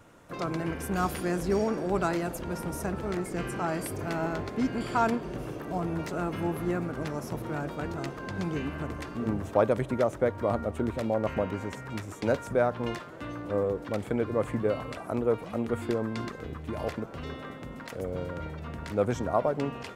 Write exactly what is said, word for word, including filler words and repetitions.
Dann eine Xnaf-Version oder jetzt Business Central, wie es jetzt heißt, äh, bieten kann und äh, wo wir mit unserer Software halt weiter hingehen können. Ein zweiter wichtiger Aspekt war natürlich einmal nochmal dieses, dieses Netzwerken. Äh, man findet immer viele andere, andere Firmen, die auch mit äh, Navision arbeiten.